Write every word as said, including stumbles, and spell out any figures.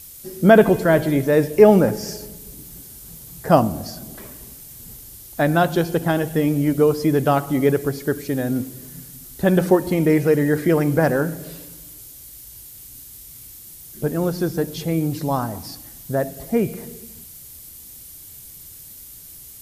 medical tragedies as illness comes. And not just the kind of thing you go see the doctor, you get a prescription, and ten to fourteen days later you're feeling better. But illnesses that change lives, that take